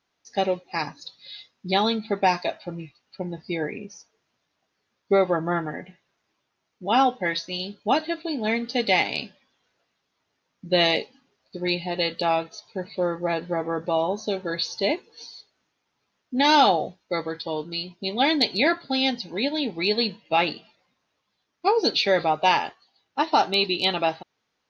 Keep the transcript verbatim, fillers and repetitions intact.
scuttled past, yelling for backup from the, from the Furies. Grover murmured, "Well, Percy, what have we learned today?" "That three-headed dogs prefer red rubber balls over sticks?" "No," Grover told me. "We learned that your plans really, really bite." I wasn't sure about that. I thought maybe Annabeth